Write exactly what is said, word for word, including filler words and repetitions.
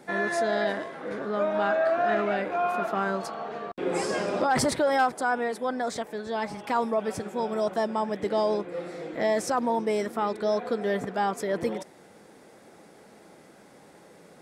It looks uh, long back away for Fylde. Right, it's just currently half time here. It's one nil Sheffield United. Callum Robinson, former North End man, with the goal. Uh, Sam Hornby, the fouled goal, couldn't do anything about it. I think it's